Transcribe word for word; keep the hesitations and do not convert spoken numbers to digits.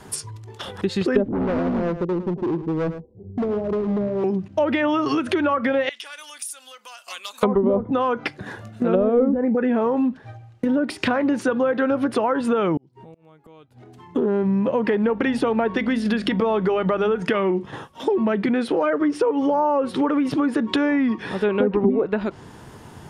This is Please. definitely not Emerald. I don't think it is, brother. No, I don't know. Okay, let's go knock on it. It kind of looks similar, but... Alright, knock on, knock, knock, knock. Hello? Is anybody home? It looks kind of similar. I don't know if it's ours, though. Oh, my God. Um, okay, nobody's home. I think we should just keep it all going, brother. Let's go. Oh, my goodness. Why are we so lost? What are we supposed to do? I don't know, like, brother. We... What the heck?